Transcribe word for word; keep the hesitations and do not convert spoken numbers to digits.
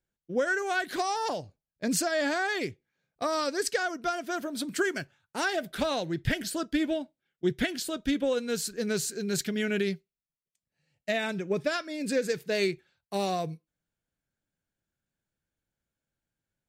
Where do I call and say, hey, uh, this guy would benefit from some treatment? I have called. We pink slip people. We pink slip people in this in this in this community. And what that means is if they um,